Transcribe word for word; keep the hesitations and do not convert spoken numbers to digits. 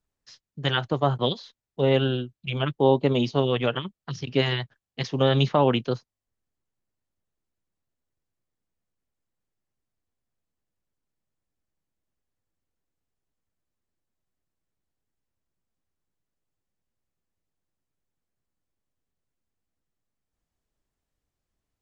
The Last of Us dos fue el primer juego que me hizo llorar, así que es uno de mis favoritos.